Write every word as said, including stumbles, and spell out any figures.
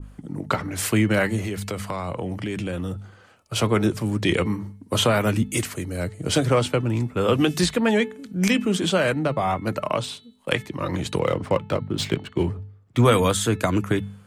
nogle gamle frimærkehæfter fra onkel et eller andet, og så går jeg ned for at vurdere dem, og så er der lige et frimærke. Og så kan det også være med en ene plade. Men det skal man jo ikke. Lige pludselig så er den der bare, men der er også rigtig mange historier om folk, der er blevet slemt skuffet. Du er jo også uh, gammel crate